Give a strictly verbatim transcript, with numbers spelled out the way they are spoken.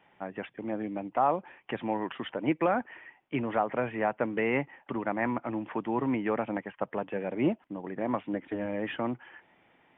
gestió mediambiental, que és molt sostenible, i nosaltres ja també programem en un futur millores en aquesta platja Garbí. No oblidem, els Next Generation